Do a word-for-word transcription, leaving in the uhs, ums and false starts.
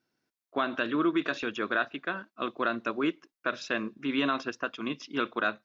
Quant a llur ubicació geogràfica, el quaranta-vuit per cent vivien als Estats Units i el quaranta